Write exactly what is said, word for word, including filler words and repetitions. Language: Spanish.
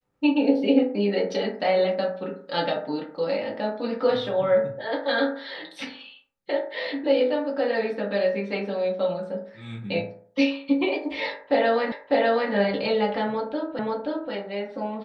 Sí, sí, de hecho está el Acapur- Acapulco, eh, Acapulco Shore. Ajá, sí. No, yo tampoco lo he visto, pero sí se hizo muy famoso. Ujú. Este, Pero bueno, el, el Nakamoto, pues es un